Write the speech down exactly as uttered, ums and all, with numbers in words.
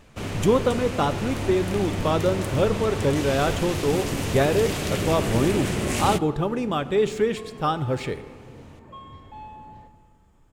જો તમે તાત્વિક તેલનું ઉત્પાદન ઘર પર કરી રહ્યા છો તો ગેરેજ અથવા ભોંયરું આ ગોઠવણી માટે શ્રેષ્ઠ સ્થાન હશે.